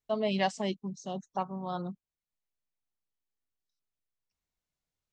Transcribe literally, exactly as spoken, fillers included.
Também já saí com o Santos, tava um ano.